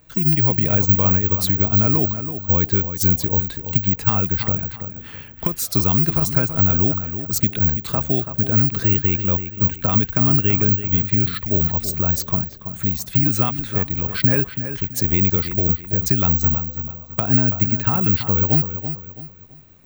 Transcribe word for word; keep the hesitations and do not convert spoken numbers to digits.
trieben die Hobby-Eisenbahner ihre Züge analog. Heute sind sie oft digital gesteuert. Kurz zusammengefasst heißt analog, es gibt einen Trafo mit einem Drehregler und damit kann man regeln, wie viel Strom aufs Gleis kommt. Fließt viel Saft, fährt die Lok schnell, kriegt sie weniger Strom, fährt sie langsamer. Bei einer digitalen Steuerung